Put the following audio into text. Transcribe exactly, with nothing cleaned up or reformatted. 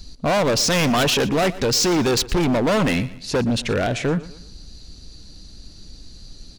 "All the same, I should like to see this P. Maloney," said Mister Asher.